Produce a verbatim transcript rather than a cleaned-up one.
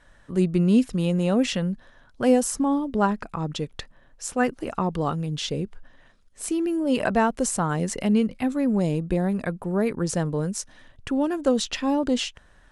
Beneath me in the ocean lay a small black object, slightly oblong in shape, seemingly about the size and in every way bearing a great resemblance to one of those childish